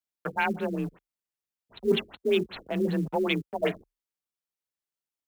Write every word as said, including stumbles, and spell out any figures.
Hasn't switched states and isn't voting twice.